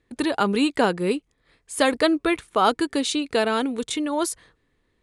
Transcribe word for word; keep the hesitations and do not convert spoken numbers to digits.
اوترٕ امریکہ گٔیہ سڑکن پیٹھ فاقہ کشی کران وٕچھنۍ اوس